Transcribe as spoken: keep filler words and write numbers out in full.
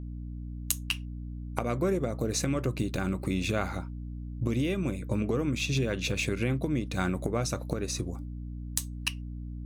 Abagore bakoresa emotoka itaano kwijaaha. Buli emwe omugore omushiija yagishashurira enkumi itaano kubaasa kukoresibwa.